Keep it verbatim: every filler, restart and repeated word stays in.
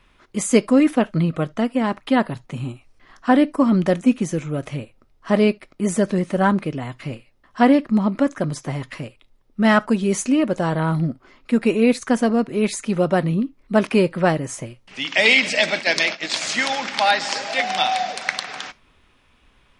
इससे कोई फर्क नहीं पड़ता कि आप क्या करते हैं। हर एक को हमदर्दी की जरूरत है। हर एक इज्जत और एहतराम के लायक है। हर एक मोहब्बत का मुस्तहिक है। मैं आपको ये इसलिए बता रहा हूँ क्योंकि एड्स का सबब एड्स की वबा नहीं बल्कि एक वायरस है। The AIDS epidemic is fueled by stigma.